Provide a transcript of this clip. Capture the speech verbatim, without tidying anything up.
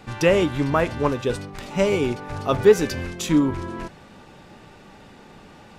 day, you might want to just pay a visit to